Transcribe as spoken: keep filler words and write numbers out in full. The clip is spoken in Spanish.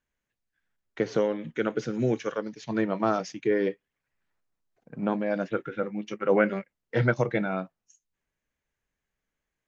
que son, que no pesan mucho, realmente son de mi mamá, así que no me van a hacer crecer mucho, pero bueno, es mejor que nada.